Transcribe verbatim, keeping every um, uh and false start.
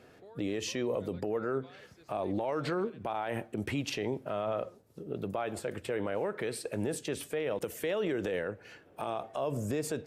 the issue of the border uh, larger by impeaching uh, the Biden Secretary Mayorkas, and this just failed. The failure there uh, of this